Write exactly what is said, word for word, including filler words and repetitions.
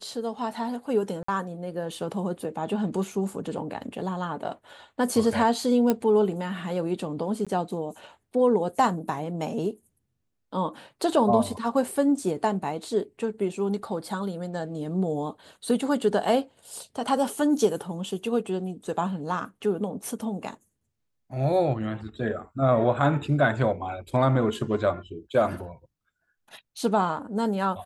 吃的话，它会有点辣，你那个舌头和嘴巴就很不舒服，这种感觉辣辣的。那其实它 OK， 是因为菠萝里面还有一种东西叫做菠萝蛋白酶。嗯，这种东西哦，它会分解蛋白质，就比如说你口腔里面的黏膜，所以就会觉得，哎，它它在分解的同时，就会觉得你嘴巴很辣，就有那种刺痛感。哦，原来是这样。那我还挺感谢我妈的，从来没有吃过这样的水，这样的菠萝。是吧？那你要